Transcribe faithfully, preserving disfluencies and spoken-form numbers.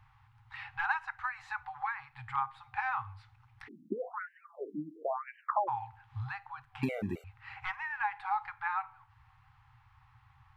Now that's a pretty simple way to drop some pounds. It's called liquid candy. And then I talk about